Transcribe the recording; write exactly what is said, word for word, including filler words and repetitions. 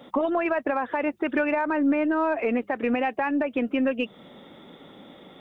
cómo iba a trabajar este programa, al menos en esta primera tanda, que entiendo que